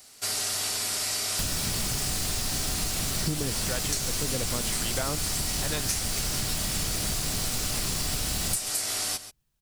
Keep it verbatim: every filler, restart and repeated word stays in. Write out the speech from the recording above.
Two minute stretches, hopefully get a bunch of rebounds, and then